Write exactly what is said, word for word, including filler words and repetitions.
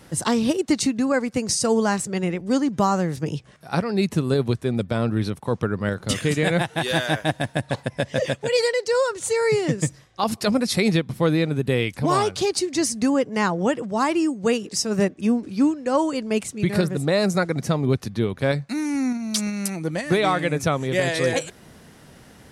I hate that you do everything so last minute. It really bothers me. I don't need to live within the boundaries of corporate America. Okay, Dana? Yeah. What are you going to do? I'm serious. I'll, I'm going to change it before the end of the day. Come why on. Why can't you just do it now? What? Why do you wait so that you you know it makes me because nervous? Because the man's not going to tell me what to do, okay? Mm, the man. They are going to tell me yeah, eventually. Yeah.